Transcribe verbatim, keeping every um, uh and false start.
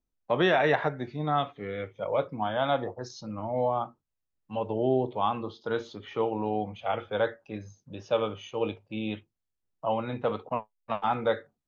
طبيعي اي حد فينا في في اوقات معينه بيحس ان هو مضغوط وعنده ستريس في شغله ومش عارف يركز بسبب الشغل كتير، او ان انت بتكون عندك